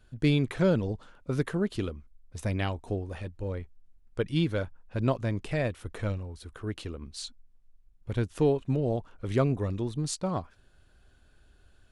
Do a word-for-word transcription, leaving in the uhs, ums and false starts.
been colonel of the curriculum, as they now call the head boy. But Eva had not then cared for colonels of curriculums, but had thought more of young Grundle's moustache.